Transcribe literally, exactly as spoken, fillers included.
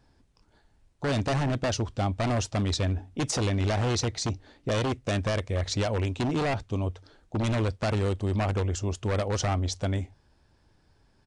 Koen tähän epäsuhtaan panostamisen itselleni läheiseksi ja erittäin tärkeäksi ja olinkin ilahtunut, kun minulle tarjoutui mahdollisuus tuoda osaamistani